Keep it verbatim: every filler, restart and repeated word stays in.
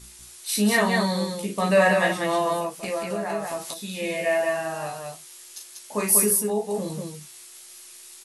Tinha um que quando eu era mais nova eu adorava, que era Koisubokun.